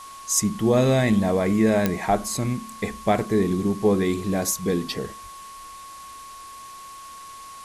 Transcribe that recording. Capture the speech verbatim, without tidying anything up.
Situada en la bahía de Hudson, es parte del grupo de islas Belcher.